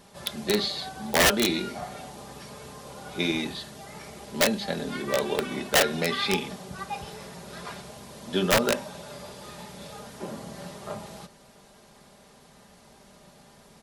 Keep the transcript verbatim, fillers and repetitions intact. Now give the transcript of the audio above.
This body is mentioned in the Bhagavad Gita as machine. Do you know that?